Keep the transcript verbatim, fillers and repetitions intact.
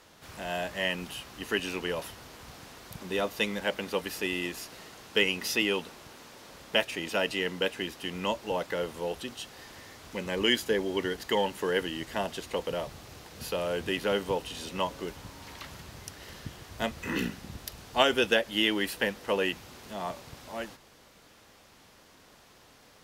uh, and your fridges will be off. And the other thing that happens obviously is being sealed batteries, A G M batteries, do not like over voltage. When they lose their water, it's gone forever. You can't just top it up. So these over voltages is not good. Um, over that year we've spent probably, uh, I